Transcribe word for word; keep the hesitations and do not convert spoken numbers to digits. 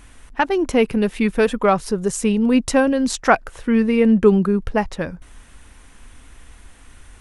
Having taken a few photographs of the scene, we turn and struck through the Ndungu Plateau.